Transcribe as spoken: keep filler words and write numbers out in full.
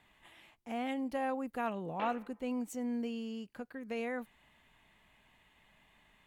And uh, we've got a lot of good things in the cooker there.